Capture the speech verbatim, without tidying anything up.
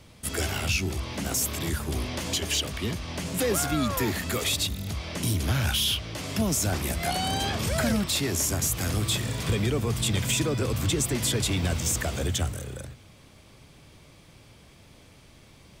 W garażu, na strychu czy w szopie? Wezwij tych gości i masz pozamiatane. Krocie za starocie. Premierowy odcinek w środę o dwudziestej trzeciej na Discovery Channel.